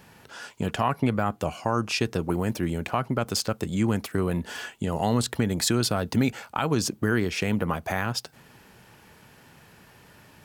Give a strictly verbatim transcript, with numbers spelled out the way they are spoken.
You know, talking about the hard shit that we went through, you know, talking about the stuff that you went through and, you know, almost committing suicide. To me, I was very ashamed of my past.